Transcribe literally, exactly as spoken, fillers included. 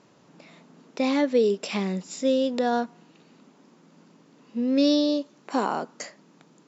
There we can see the Mee Park.